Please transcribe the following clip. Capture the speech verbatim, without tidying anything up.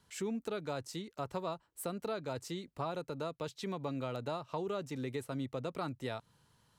ಶೂಂತ್ರಾಗಾಚಿ ಅಥವಾ ಸಂತ್ರಾಗಾಚಿ ಭಾರತದ ಪಶ್ಚಿಮ ಬಂಗಾಳದ ಹೌರಾ ಜಿಲ್ಲೆಗೆ ಸಮೀಪದ ಪ್ರಾಂತ್ಯ.